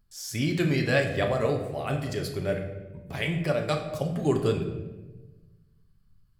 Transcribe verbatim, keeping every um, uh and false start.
Seat మీద ఎవరో వాంతి చేసుకున్నారు, భయంకరంగా కంపు కొడుతోంది.